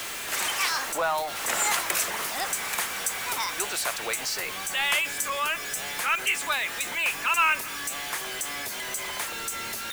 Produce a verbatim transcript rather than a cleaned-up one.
Well, you'll just have to wait and see. Stay, Storm. Come this way with me. Come on.